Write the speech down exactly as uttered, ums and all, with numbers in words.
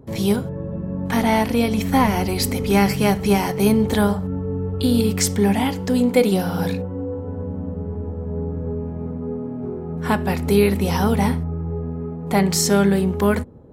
para realizar este viaje hacia adentro y explorar tu interior. A partir de ahora, tan solo importa